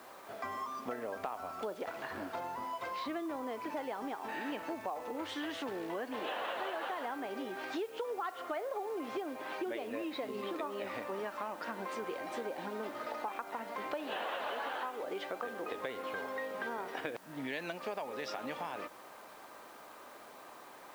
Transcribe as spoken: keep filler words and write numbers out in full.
温柔大方。过奖了，十分钟呢，这才两秒，你也不饱读诗书啊你。温柔善良美丽，集中华传统女性优点于一身，是吧？我要好好看看字典，字典上都夸夸就背，尤其夸我的词更多。得背是吧？嗯。女人能做到我这三句话的。